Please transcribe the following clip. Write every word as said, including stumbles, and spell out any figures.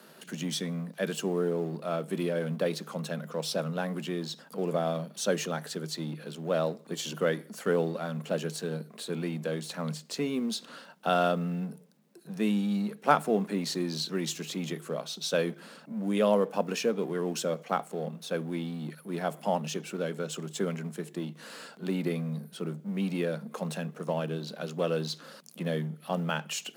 producing editorial, uh, video and data content across seven languages, all of our social activity as well, which is a great thrill and pleasure to, to lead those talented teams. Um, The platform piece is really strategic for us. So we are a publisher, but we're also a platform. So we we have partnerships with over sort of two hundred fifty leading sort of media content providers, as well as, you know, unmatched